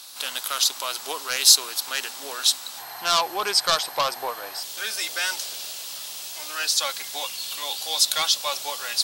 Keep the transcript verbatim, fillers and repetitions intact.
than the Crash to Pass boat race, so it's made it worse. Now, what is Crash to Pass boat race? It is the event on the racetrack called Crash to Pass boat race.